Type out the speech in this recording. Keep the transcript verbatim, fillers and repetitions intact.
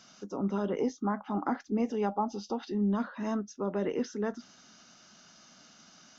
te onthouden is, maak van acht meter Japanse stof uw nachthemd, waarbij de eerste letters